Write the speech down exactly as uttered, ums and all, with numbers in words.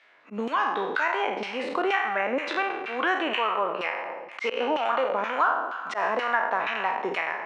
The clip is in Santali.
ᱱᱚᱣᱟ ᱫᱚᱠᱟᱱ ᱨᱮᱭᱟᱜ ᱡᱤᱱᱤᱥ ᱠᱚ ᱨᱮᱭᱟᱜ ᱢᱮᱱᱮᱡᱢᱮᱱᱴ ᱯᱩᱨᱟᱹ ᱜᱮ ᱜᱚᱲᱵᱚᱲ ᱜᱮᱭᱟ। ᱪᱮᱫ ᱦᱚᱸ ᱚᱸᱰᱮ ᱵᱟᱹᱱᱩᱜᱼᱟ ᱡᱟᱦᱟᱸ ᱨᱮ ᱚᱱᱟ ᱛᱟᱦᱮᱱ ᱞᱟᱹᱠᱛᱤ ᱠᱟᱱᱟ।